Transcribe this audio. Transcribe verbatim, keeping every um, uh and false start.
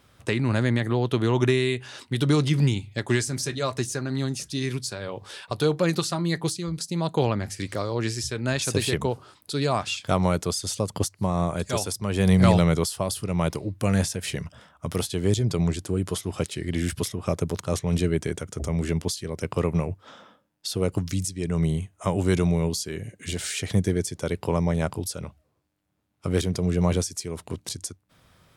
týdnu, nevím, jak dlouho to bylo, kdy mi to bylo divný, jakože jsem seděl a teď jsem neměl nic v té ruce, jo. A to je úplně to samé jako s tím, s tím alkoholem, jak jsi říkal, jo, že si sedneš a teď jako, co děláš? Kámo, je to se sladkostma, je to jo. se smaženým jídlem, je to s fast foodem, je to úplně se vším. A prostě věřím tomu, že tvoji posluchači, když už posloucháte podcast Longevity, tak to tam můžeme posílat jako rovnou. Jsou jako víc vědomí a uvědomujou si, že všechny ty věci tady kolem mají nějakou cenu. A věřím tomu, že máš asi cílovku třicet